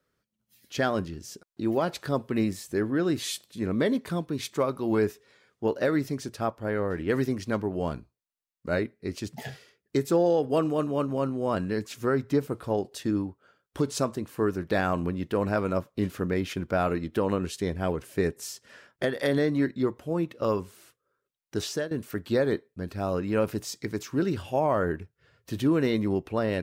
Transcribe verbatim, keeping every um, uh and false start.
Challenges. You watch companies, they're really, you know, many companies struggle with, well, everything's a top priority. Everything's number one, right? It's just, it's all one, one, one, one, one. It's very difficult to put something further down when you don't have enough information about it. You don't understand how it fits. And and then your your point of the set and forget it mentality, you know, if it's if it's really hard to do an annual plan,